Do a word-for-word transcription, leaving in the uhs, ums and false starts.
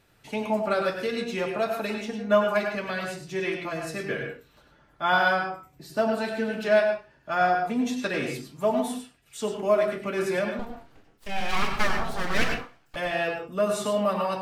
Quem comprar daquele dia para frente não vai ter mais direito a receber. Ah, estamos aqui no dia ah, vinte e três. Vamos supor aqui, por exemplo, que a Itaúsa, né, é, lançou uma nota